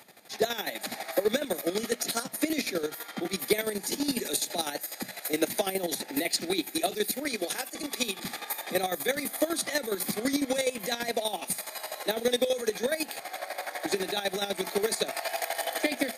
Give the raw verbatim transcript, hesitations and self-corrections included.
dive. But remember, only the top finisher will be guaranteed a spot in the finals next week. The other three will have to compete in our very first ever three-way dive off. Now we're going to go over to Drake, who's in the dive lounge with Carissa. Drake, there's